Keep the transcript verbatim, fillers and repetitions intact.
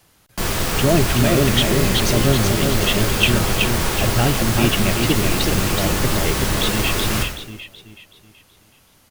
Drawing from my own experience, I learned that English and literature, I value engaging activities that involve everyday conversation.